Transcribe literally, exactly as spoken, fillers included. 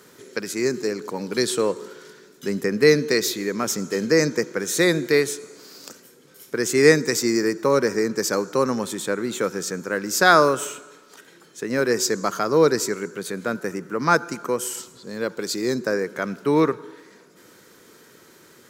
presidente del Congreso de Intendentes y demás intendentes presentes, presidentes y directores de entes autónomos y servicios descentralizados, señores embajadores y representantes diplomáticos, señora presidenta de Camtur,